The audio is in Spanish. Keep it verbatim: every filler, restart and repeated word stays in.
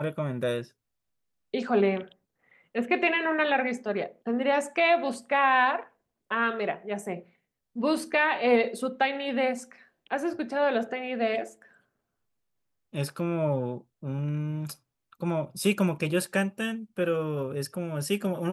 ¿Recomendáis? Híjole, es que tienen una larga historia. Tendrías que buscar. Ah, mira, ya sé. Busca eh, su Tiny Desk. ¿Has escuchado de los Tiny Desk? Es como un, como, sí, como que ellos cantan, pero es como, sí, como un,